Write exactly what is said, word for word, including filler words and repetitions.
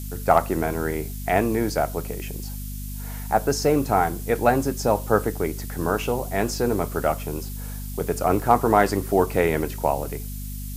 documentary, and news applications. At the same time, it lends itself perfectly to commercial and cinema productions with its uncompromising four K image quality.